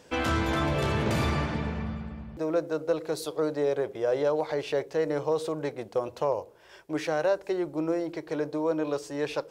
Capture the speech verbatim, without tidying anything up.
dowladda dalka Saudi Arabia ayaa waxay sheegtay inay hoos u dhigi doonto mushaaraadka iyo gunooyinka kala duwan ee la siiyo